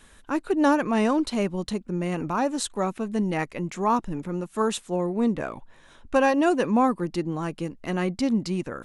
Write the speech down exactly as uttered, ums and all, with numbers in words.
I could not at my own table take the man by the scruff of the neck and drop him from the first-floor window, but I know that Margaret didn't like it, and I didn't either.